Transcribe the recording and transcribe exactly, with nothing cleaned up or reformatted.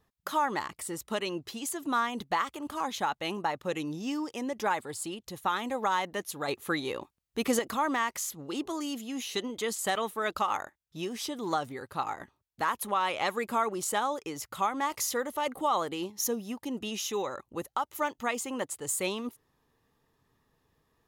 CarMax is putting peace of mind back in car shopping by putting you in the driver's seat to find a ride that's right for you. Because at CarMax, we believe you shouldn't just settle for a car. You should love your car. That's why every car we sell is CarMax certified quality, so you can be sure with upfront pricing that's the same.